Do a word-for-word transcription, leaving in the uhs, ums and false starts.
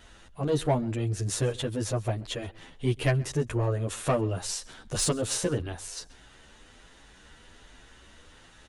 On his wanderings in search of his adventure, he came to the dwelling of Pholus, the son of Silenus.